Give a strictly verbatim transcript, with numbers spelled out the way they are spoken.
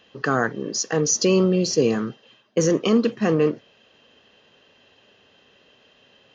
Gardens and Steam Museum is an independent